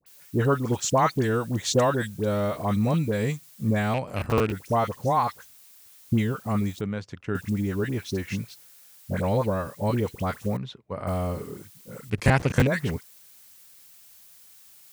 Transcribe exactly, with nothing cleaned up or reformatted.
You heard a little spot there. We started uh, on Monday now, I heard at five o'clock here on these domestic church media radio stations and all of our audio platforms, uh, the Catholic Connection.